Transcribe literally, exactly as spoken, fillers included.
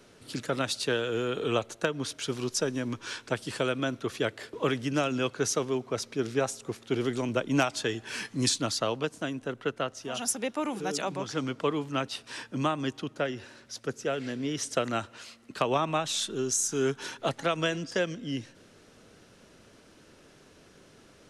Kilkanaście lat temu z przywróceniem takich elementów jak oryginalny okresowy układ pierwiastków, który wygląda inaczej niż nasza obecna interpretacja. Można sobie porównać obok. Możemy porównać. Mamy tutaj specjalne miejsca na kałamarz z atramentem i